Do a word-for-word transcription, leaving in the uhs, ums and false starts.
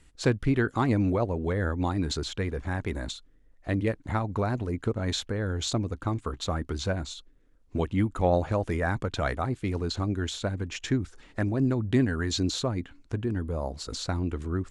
Said Peter, I am well aware mine is a state of happiness, and yet how gladly could I spare some of the comforts I possess. What you call healthy appetite I feel is hunger's savage tooth, and when no dinner is in sight, the dinner bell's a sound of ruth.